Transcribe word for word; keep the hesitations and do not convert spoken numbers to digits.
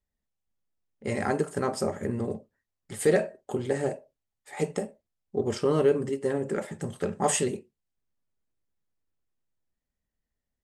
يعني عندي اقتناع بصراحة إنه الفرق كلها في حتة، وبرشلونة وريال مدريد دايما بتبقى في حتة مختلفة، معرفش ليه.